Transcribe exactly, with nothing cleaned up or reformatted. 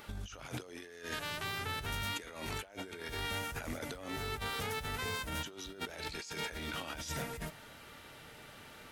شهدای گرانقدر همدان جزو برجسته ترین ها هستند.